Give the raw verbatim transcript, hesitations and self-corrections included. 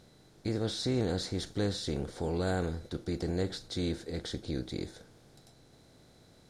It was seen as his blessing for Lamb to be the next chief executive.